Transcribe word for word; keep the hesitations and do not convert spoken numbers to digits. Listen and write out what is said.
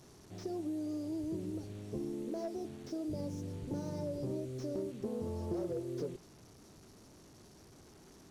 little room, my little nest, my little